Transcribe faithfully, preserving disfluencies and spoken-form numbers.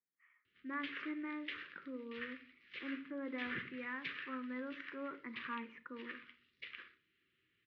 Martinez School in Philadelphia for middle school and high school.